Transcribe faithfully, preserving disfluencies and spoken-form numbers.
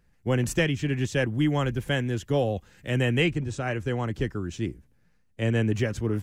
when instead he should have just said, we want to defend this goal, and then they can decide if they want to kick or receive. And then the Jets would have